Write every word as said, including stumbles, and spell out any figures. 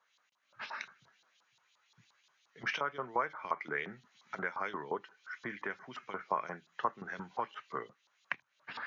Im Stadion White Hart Lane an der High Road spielt der Fußballverein Tottenham Hotspur.